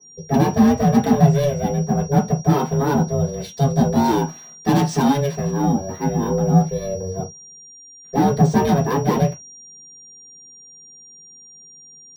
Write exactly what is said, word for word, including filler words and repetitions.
الكاراتيه بتاعتها كان لذيذ، يعني انت بتنط بتقع في الماء على طول، مش بتفضل بقى تلات ثواني في الهوا ولا حاجة. عم اللي هو في ايه بالظبط؟ لا انت الثانية بتعدي عليك